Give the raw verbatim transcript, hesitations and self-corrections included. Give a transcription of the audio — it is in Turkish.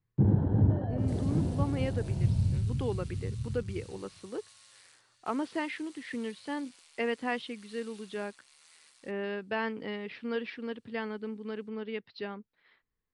Bunu bulamayabilirsin. Bu da olabilir. Bu da bir olasılık. Ama sen şunu düşünürsen, evet her şey güzel olacak. Ee, ben e, şunları şunları planladım, bunları bunları yapacağım.